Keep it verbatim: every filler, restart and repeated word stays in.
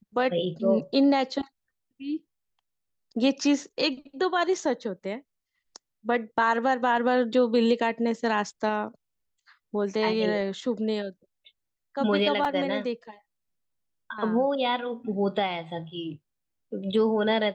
But तो in natural ये चीज एक दो बार ही सच होते हैं, बट बार बार बार बार जो बिल्ली काटने से रास्ता बोलते हैं अरे ये शुभ नहीं होता। कभी मुझे कभार लगता है मैंने ना, देखा है। अब हाँ। वो यार वो होता है ऐसा कि जो होना रहता